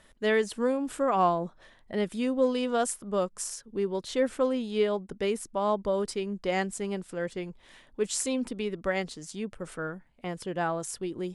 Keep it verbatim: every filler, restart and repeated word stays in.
There is room for all, and if you will leave us the books, we will cheerfully yield the baseball, boating, dancing, and flirting, which seem to be the branches you prefer," answered Alice sweetly.